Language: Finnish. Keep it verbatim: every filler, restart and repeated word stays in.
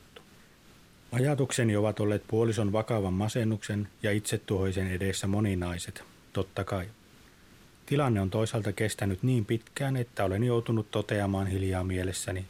Ajatukseni ovat olleet puolison vakavan masennuksen ja itsetuhoisen edessä moninaiset, totta kai. Tilanne on toisaalta kestänyt niin pitkään, että olen joutunut toteamaan hiljaa mielessäni,